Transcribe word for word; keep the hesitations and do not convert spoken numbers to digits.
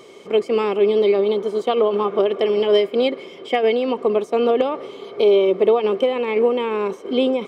La próxima reunión del Gabinete Social lo vamos a poder terminar de definir, ya venimos conversándolo, eh, pero bueno, quedan algunas líneas